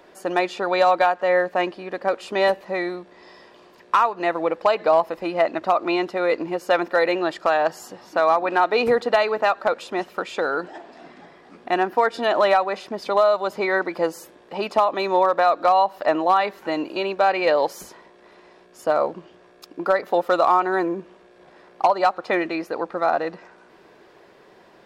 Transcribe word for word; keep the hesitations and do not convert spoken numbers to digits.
and made sure we all got there. Thank you to Coach Smith, who I would never would have played golf if he hadn't have talked me into it in his seventh grade English class. So I would not be here today without Coach Smith for sure. And unfortunately, I wish Mister Love was here because he taught me more about golf and life than anybody else. So I'm grateful for the honor and all the opportunities that were provided.